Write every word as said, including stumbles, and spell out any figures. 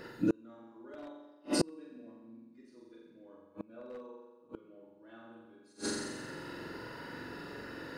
The non-Pharrell gets a little bit more, gets a little bit more mellow, a bit more round, a bit